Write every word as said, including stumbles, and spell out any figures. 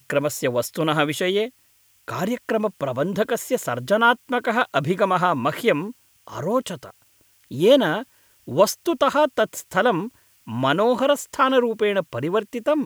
कार्यक्रमस्य वस्तुनः विषये कार्यक्रमप्रबन्धकस्य सर्जनात्मकः अभिगमः मह्यम् अरोचत, येन वस्तुतः तत् स्थलं मनोहरस्थानरूपेण परिवर्तितम्।